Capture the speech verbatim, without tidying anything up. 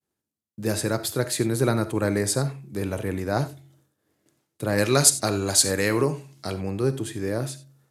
de hacer abstracciones de la naturaleza, de la realidad, traerlas al cerebro, al mundo de tus ideas